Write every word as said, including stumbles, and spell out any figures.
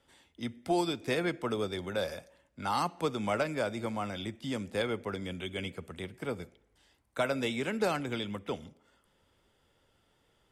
இப்போது தேவைப்படுவதை விட நாற்பது மடங்கு அதிகமான லித்தியம் தேவைப்படும் என்று கணிக்கப்பட்டிருக்கிறது. கடந்த இரண்டு ஆண்டுகளில் மட்டும்